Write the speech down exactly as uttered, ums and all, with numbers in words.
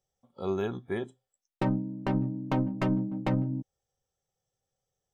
a little bit.